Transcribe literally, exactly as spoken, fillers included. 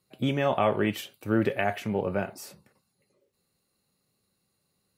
email outreach through to actionable events.